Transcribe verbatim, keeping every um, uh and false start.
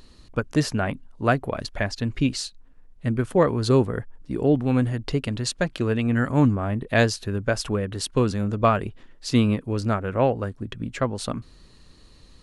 But this night likewise passed in peace, and before it was over, the old woman had taken to speculating in her own mind as to the best way of disposing of the body, seeing it was not at all likely to be troublesome.